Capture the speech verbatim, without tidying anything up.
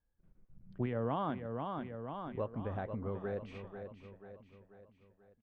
We are on. We are on. We are on. Welcome to Hack and Go Rich.